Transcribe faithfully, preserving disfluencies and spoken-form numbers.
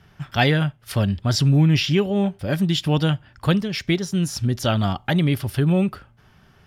Reihe von Masamune Shirow veröffentlicht wurde, konnte spätestens mit seiner Anime-Verfilmung